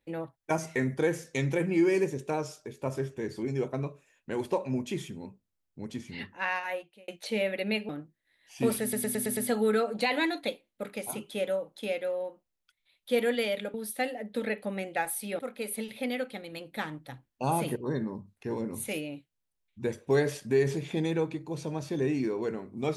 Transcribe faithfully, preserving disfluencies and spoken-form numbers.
No. Estás en tres, en tres niveles, estás, estás este, subiendo y bajando. Me gustó muchísimo, muchísimo. Ay, qué chévere, mejor. Sí, Pues sí, ese, ese, ese- ese seguro, ya lo anoté, porque sí ah, quiero, quiero, quiero leerlo. Me gusta el- tu recomendación, porque es el género que a mí me encanta. ah, qué Sí, bueno, qué bueno. sí. Después de ese género, ¿qué cosa más he leído? Bueno, no